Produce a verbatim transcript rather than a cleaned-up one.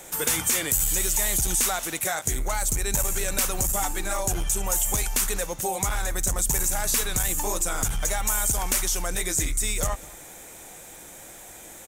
but ain't tenant. Niggas games too sloppy to copy. Watch me, there never be another one popping. No, too much weight, you can never pull mine. Every time I spit this hot shit and I ain't full time. I got mine, so I'm making sure my niggas eat. T R